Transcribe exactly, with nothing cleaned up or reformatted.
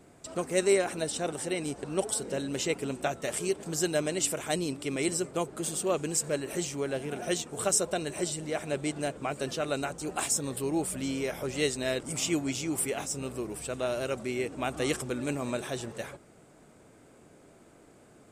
دونك هذا احنا الشهر الاخراني نقصت المشاكل نتاع التاخير، مازلنا ماناش فرحانين كما يلزم. دونك كسوا بالنسبه للحج ولا غير الحج، وخاصه الحج اللي احنا بيدنا معناتها ان شاء الله نعطيو احسن الظروف لحجاجنا يمشيو ويجيو في احسن الظروف ان شاء الله، ربي معناتها يقبل منهم الحج نتاعهم.